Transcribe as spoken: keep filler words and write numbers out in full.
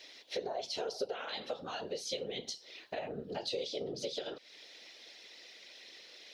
Vielleicht hörst du da einfach mal ein bisschen mit, ähm, natürlich in einem sicheren